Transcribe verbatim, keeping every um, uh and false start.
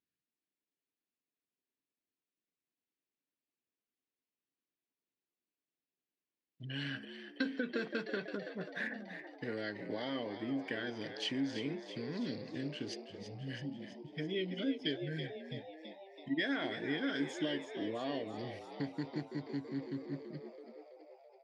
You're like, wow, these guys are choosing. Hmm, interesting. Can you imagine? Yeah, yeah, it's like, wow.